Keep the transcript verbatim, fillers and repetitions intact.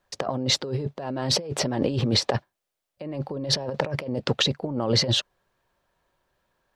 onnistui hyppäämään seitsemän ihmistä, ennen kuin ne saivat rakennetuksi kunnollisen